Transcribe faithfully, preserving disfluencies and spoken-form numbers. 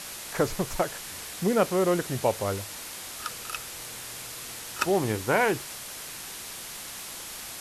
скажем так, мы на твой ролик не попали. Помнишь, да?